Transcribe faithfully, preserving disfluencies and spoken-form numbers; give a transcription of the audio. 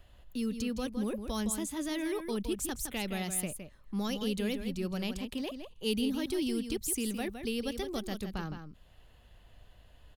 ইউটিউবত মোৰ পঞ্চাছ হাজাৰৰো অধিক ছাবস্ক্ৰাইবাৰ আছে। মই এইদৰে ভিডিঅ' বনাই থাকিলে এদিন হয়তো ইউটিউব ছিলভাৰ প্লে' বাটন বঁটাটো পাম।